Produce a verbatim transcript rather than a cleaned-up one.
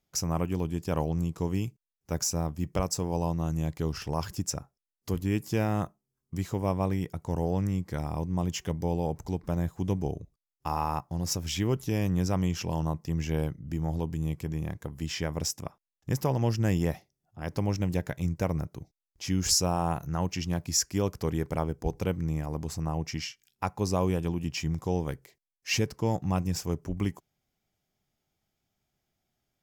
Ak sa narodilo dieťa roľníkovi, tak sa vypracovalo na nejakého šlachtica. To dieťa vychovávali ako roľník a od malička bolo obklopené chudobou. A ono sa v živote nezamýšľalo nad tým, že by mohlo byť niekedy nejaká vyššia vrstva. Dnes to ale možné je. A je to možné vďaka internetu. Či už sa naučíš nejaký skill, ktorý je práve potrebný, alebo sa naučíš, ako zaujať ľudí čímkoľvek. Všetko má dnes svoje publikum.